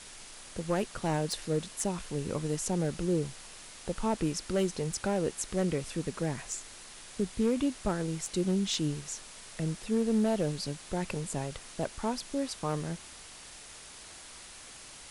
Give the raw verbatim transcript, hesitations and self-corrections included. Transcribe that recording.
The white clouds floated softly over the summer blue. The poppies blazed in scarlet splendor through the grass. The bearded barley stood in sheaves, and through the meadows of Brackenside that prosperous farmer